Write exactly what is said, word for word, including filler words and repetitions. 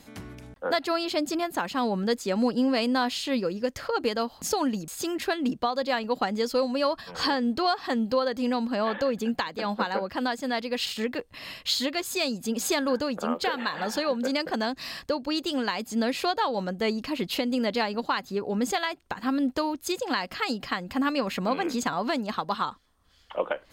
那钟医生，今天早上我们的节目因为呢是有一个特别的送礼新春礼包的这样一个环节，所以我们有很多很多的听众朋友都已经打电话来，我看到现在这个十个十个线已经线路都已经占满了，所以我们今天可能都不一定来及能说到我们的一开始圈定的这样一个话题。我们先来把他们都接进来看一看，看他们有什么问题想要问你好不好？ OK，